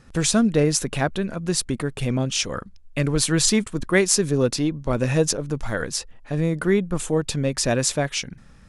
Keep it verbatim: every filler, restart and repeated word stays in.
For some days the captain of the Speaker came on shore, and was received with great civility by the heads of the pirates, having agreed before to make satisfaction.